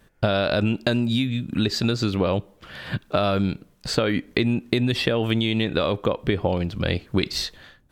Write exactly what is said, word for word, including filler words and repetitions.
uh, and and you listeners as well. Um, so in in the shelving unit that I've got behind me, which